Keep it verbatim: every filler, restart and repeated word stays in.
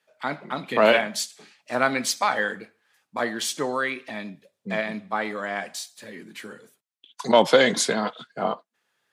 I'm, I'm convinced, right. and I'm inspired by your story and mm-hmm. and by your ads, to tell you the truth. Well, thanks. Yeah, yeah.